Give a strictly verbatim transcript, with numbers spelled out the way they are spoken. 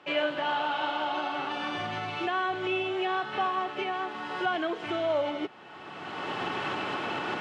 Eu na minha pátria, lá não sou